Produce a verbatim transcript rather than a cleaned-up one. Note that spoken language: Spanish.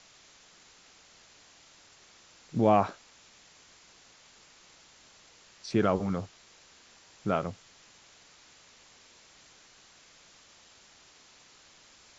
Buah, si era uno, claro.